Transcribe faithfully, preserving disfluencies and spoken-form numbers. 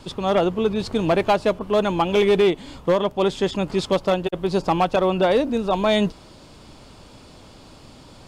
తీసుకున్నారు. అదుపులో తీసుకుని మరి కాసేపట్లోనే మంగళగిరి రూరల్ పోలీస్ స్టేషన్ తీసుకొస్తారని చెప్పేసి సమాచారం ఉంది. అయితే దీనికి సంబంధించి